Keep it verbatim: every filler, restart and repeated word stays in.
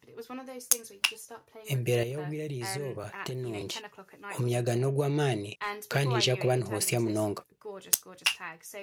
embeera y'obwirarizo oba tennungi omuyaga n'ogw'amaanyi kandi nja kuba nihoosya munonga